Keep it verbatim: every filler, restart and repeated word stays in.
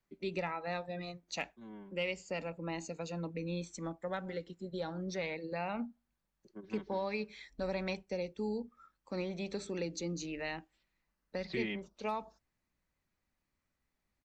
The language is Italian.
di grave, ovviamente, cioè Mm. deve essere come stai facendo benissimo, è probabile che ti dia un gel che Mhm. poi dovrai mettere tu con il dito sulle gengive, perché Sì, purtroppo